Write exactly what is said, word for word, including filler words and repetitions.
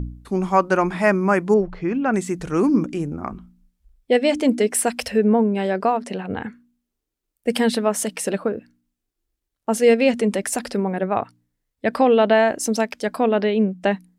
Hon hade dem hemma i bokhyllan i sitt rum innan. Jag vet inte exakt hur många jag gav till henne. Det kanske var sex eller sju. Alltså jag vet inte exakt hur många det var. Jag kollade, som sagt, jag kollade inte.